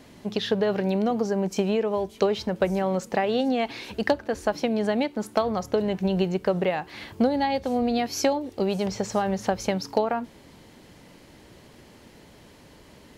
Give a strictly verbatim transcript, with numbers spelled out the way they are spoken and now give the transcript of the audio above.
Шедевр немного замотивировал, точно поднял настроение и как-то совсем незаметно стал настольной книгой декабря. Ну и на этом у меня все. Увидимся с вами совсем скоро.